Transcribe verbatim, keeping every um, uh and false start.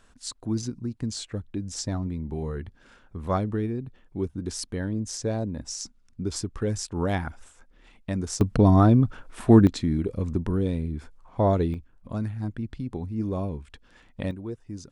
exquisitely constructed sounding board vibrated with the despairing sadness, the suppressed wrath, and the sublime fortitude of the brave, haughty, unhappy people he loved, and with his